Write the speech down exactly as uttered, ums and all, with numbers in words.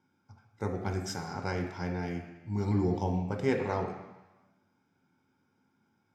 ระบบการศึกษาอะไรภายในเมืองหลวงของประเทศเรา